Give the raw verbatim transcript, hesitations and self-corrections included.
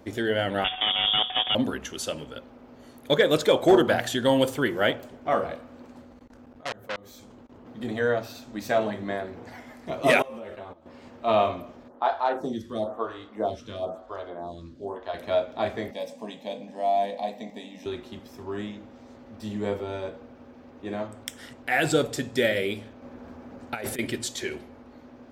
Ethereum round umbrage with some of it. Okay, let's go. Quarterbacks. You're going with three, right? All right. All right, folks. You can hear us. We sound like men. I yeah. love that comment. Um, I, I think it's Brock Purdy, Josh Dobbs, Brandon Allen, Mordecai Cut. I think that's pretty cut and dry. I think they usually keep three. Do you have a, you know? As of today, I think it's two.